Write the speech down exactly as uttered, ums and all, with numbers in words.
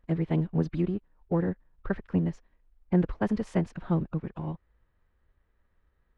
Everything was beauty, order, perfect cleanness, and the pleasantest sense of home over it all.